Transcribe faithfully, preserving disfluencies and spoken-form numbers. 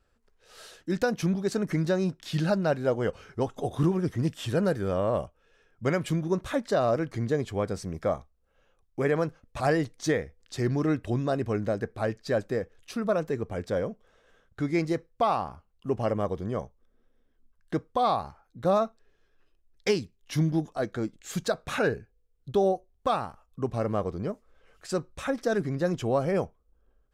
일단 중국에서는 굉장히 길한 날이라고 해요. 어, 그러고 보니까 굉장히 길한 날이다. 왜냐면 중국은 팔자를 굉장히 좋아하지 않습니까? 왜냐면 발제, 재물을 돈 많이 벌다 할 때 발제할 때 출발할 때 그 발자요. 그게 이제 빠로 발음하거든요. 그 빠가 에잇 중국 아 그 숫자 팔도 빠로 발음하거든요. 그래서 팔자를 굉장히 좋아해요.